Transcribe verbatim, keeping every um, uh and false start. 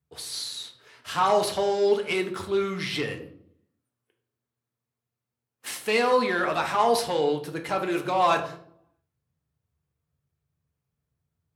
household inclusion. Failure of a household to the covenant of God